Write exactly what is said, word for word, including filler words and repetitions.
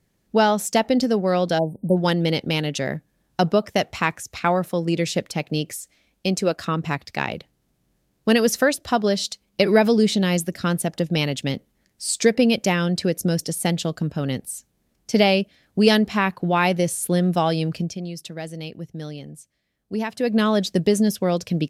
Well, step into the world of The One-Minute Manager, a book that packs powerful leadership techniques into a compact guide. When it was first published, it revolutionized the concept of management, stripping it down to its most essential components. Today, we unpack why this slim volume continues to resonate with millions. We have to acknowledge the business world can be